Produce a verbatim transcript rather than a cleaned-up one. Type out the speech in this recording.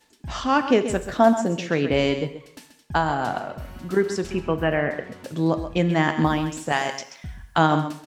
pockets of concentrated uh, groups of people that are in that mindset. Um,